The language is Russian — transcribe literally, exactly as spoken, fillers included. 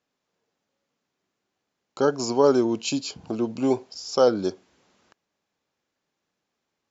как звали учить люблю салли